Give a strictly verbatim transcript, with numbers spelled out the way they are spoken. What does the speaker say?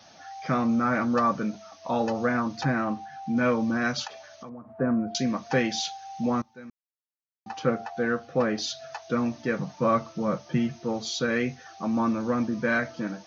Come night, I'm robbing all around town. No mask, I want them to see my face. Want them to took their place. Don't give a fuck what people say. I'm on the run, be back in a